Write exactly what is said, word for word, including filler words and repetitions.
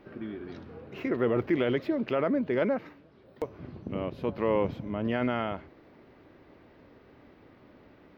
Y revertir la elección, claramente, ganar. Nosotros mañana